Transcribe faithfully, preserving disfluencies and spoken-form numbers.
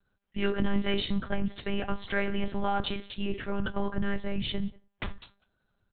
The organisation claims to be Australia's largest youth-run organisation.